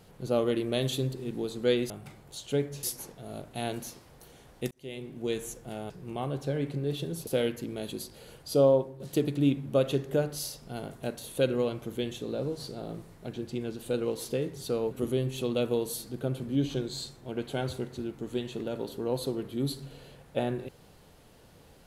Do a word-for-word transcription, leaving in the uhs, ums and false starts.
As I already mentioned, it was very uh, strict uh, and it came with uh, monetary conditions, austerity measures. So typically budget cuts uh, at federal and provincial levels. Um, Argentina is a federal state, so provincial levels, the contributions or the transfer to the provincial levels were also reduced. And